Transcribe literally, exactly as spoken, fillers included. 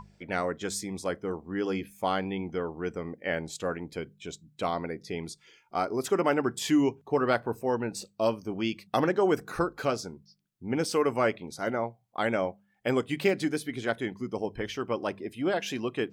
now it just seems like they're really finding their rhythm and starting to just dominate teams. Uh, let's go to my number two quarterback performance of the week. I'm going to go with Kirk Cousins, Minnesota Vikings. I know, I know. And look, you can't do this because you have to include the whole picture, but like if you actually look at